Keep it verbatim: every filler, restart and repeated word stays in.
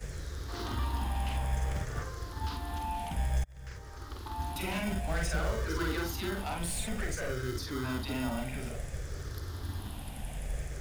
Dan Martell is my guest here. I'm super excited to have Dan on because